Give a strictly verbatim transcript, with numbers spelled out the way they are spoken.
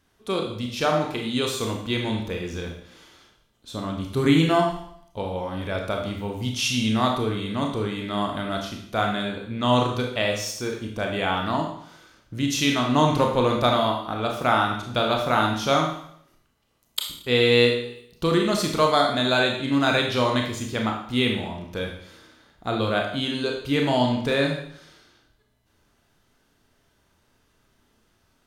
Diciamo che io sono piemontese, sono di Torino, o in realtà vivo vicino a Torino. Torino è una città nel nord-est italiano, vicino, non troppo lontano alla Fran- dalla Francia, e Torino si trova nella, in una regione che si chiama Piemonte. Allora, il Piemonte